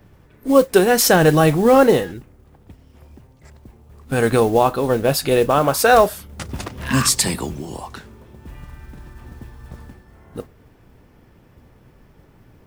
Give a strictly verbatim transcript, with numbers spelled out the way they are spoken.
What the? That sounded like running. Better go walk over and investigate it by myself. Let's take a walk.